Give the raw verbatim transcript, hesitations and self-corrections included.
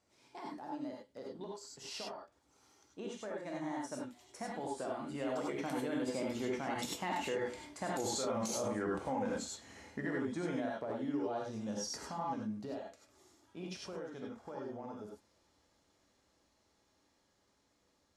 And, I mean, it, it looks sharp. Each player is going to have some temple stones. You know, what you're trying to do in this game is you're trying to capture temple stones of your opponents. You're going to be doing that by utilizing this common deck. Each player is going to play one of the